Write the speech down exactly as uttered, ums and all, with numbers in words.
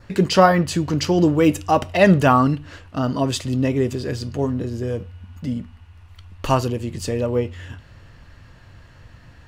You can try to control the weight up and down. Um, obviously, the negative is as important as the the positive, you could say that way.